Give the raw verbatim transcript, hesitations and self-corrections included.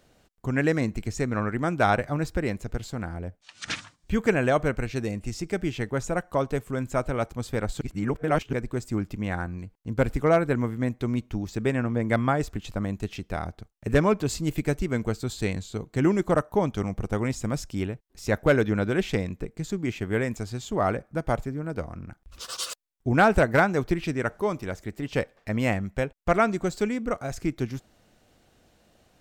con elementi che sembrano rimandare a un'esperienza personale. Più che nelle opere precedenti, si capisce che questa raccolta è influenzata dall'atmosfera sociale di questi ultimi anni, in particolare del movimento Me Too, sebbene non venga mai esplicitamente citato. Ed è molto significativo in questo senso che l'unico racconto con un protagonista maschile sia quello di un adolescente che subisce violenza sessuale da parte di una donna. Un'altra grande autrice di racconti, la scrittrice Amy Hempel, parlando di questo libro ha scritto giustamente